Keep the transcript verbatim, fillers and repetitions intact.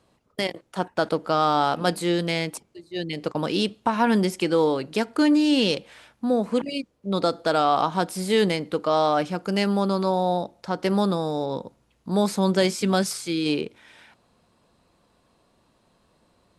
ね、経ったとか、まあ、じゅうねん、築じゅうねんとかもいっぱいあるんですけど、逆にもう古いのだったらはちじゅうねんとかひゃくねんものの建物も存在しますし、